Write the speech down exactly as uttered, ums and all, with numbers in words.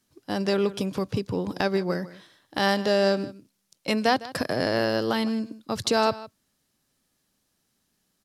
and they're looking for people everywhere. And um, in that uh, line of job,